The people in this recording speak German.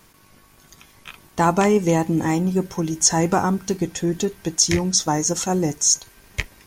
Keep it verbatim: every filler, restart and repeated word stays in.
Dabei werden einige Polizeibeamte getötet beziehungsweise verletzt.